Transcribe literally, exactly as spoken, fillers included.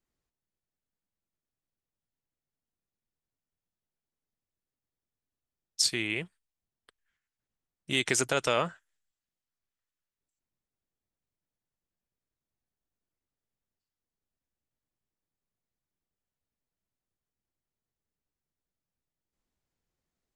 Sí. ¿Y de qué se trataba?